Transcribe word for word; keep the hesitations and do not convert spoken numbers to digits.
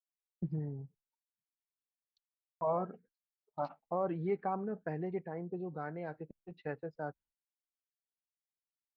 हम्म। और हाँ, और ये काम ना पहले के टाइम पे जो गाने आते थे छह छह सात